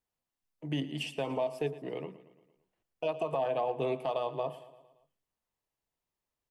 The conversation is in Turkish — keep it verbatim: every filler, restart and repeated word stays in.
Bir işten bahsetmiyorum. Hayata dair aldığın kararlar.